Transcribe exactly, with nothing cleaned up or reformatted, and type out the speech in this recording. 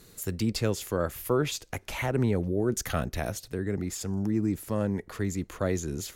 It's the details for our first Academy Awards contest. There are going to be some really fun, crazy prizes